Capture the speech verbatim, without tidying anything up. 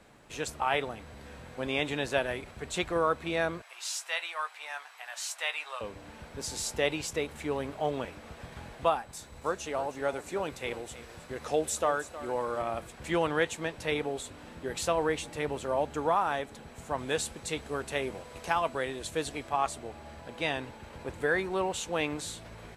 Just idling. When the engine is at a particular R P M, a steady R P M, and a steady load. This is steady state fueling only. But virtually all of your other fueling tables, your cold start, your uh, fuel enrichment tables, your acceleration tables are all derived from this particular table. Calibrated as physically possible. Again, with very little swings